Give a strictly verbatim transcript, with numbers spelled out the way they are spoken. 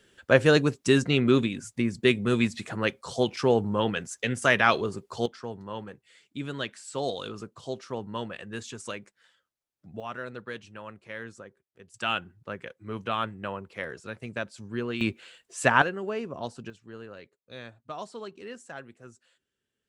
But I feel like with Disney movies, these big movies become like cultural moments. Inside Out was a cultural moment. Even like Soul, it was a cultural moment. And this just like water on the bridge, no one cares. Like it's done. Like it moved on, no one cares. And I think that's really sad in a way, but also just really like, eh. But also like it is sad because